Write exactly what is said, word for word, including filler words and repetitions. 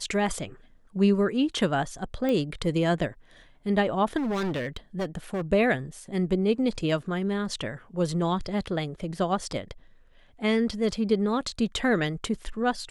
stressing. We were each of us a plague to the other, and I often wondered that the forbearance and benignity of my master was not at length exhausted, and that he did not determine to thrust